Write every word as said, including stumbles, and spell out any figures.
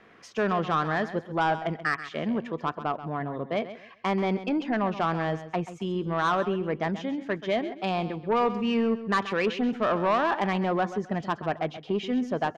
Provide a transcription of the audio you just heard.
external genres with love and action, which we'll talk about more in a little bit. And then internal genres, I see morality, redemption for Jim, and worldview, maturation for Aurora. And I know Leslie's going to talk about education, so that's